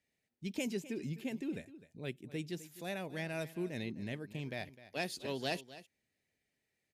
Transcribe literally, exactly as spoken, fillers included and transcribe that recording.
You can't just do you can't do that. Like they just flat out ran out of food and it never came back. Last oh last